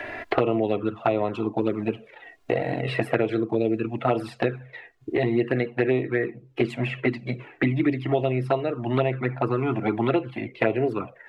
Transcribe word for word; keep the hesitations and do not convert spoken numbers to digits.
tarım olabilir, hayvancılık olabilir, e, işte seracılık olabilir. Bu tarz işte yani yetenekleri ve geçmiş bir bilgi birikimi olan insanlar bundan ekmek kazanıyordur ve bunlara da ihtiyacımız var.